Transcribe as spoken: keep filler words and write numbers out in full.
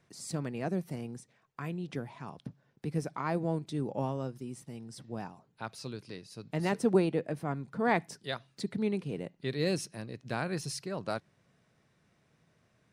so many other things, I need your help because I won't do all of these things well. Absolutely. So, and that's so a way to, if I'm correct, yeah. to communicate it. It is, and it, that is a skill that